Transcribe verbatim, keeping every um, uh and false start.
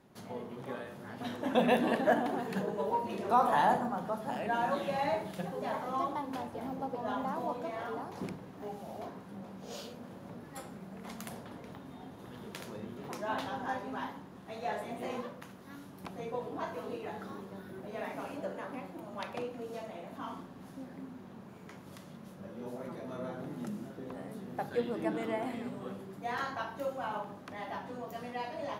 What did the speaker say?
Có thể thôi mà, có thể. Rồi ok. Chào cô. Anh bà chị không bao việc hôm đó qua cấp gì đó. Rồi, tạm thời như vậy. Bây giờ xem xem. Thì cô cũng hết chỗ ghi rồi. Bây giờ bạn còn ý tưởng nào khác ngoài cái nguyên nhân này nữa không? Tập trung vào camera. Dạ, tập trung vào, nè, tập trung vào camera, có nghĩa là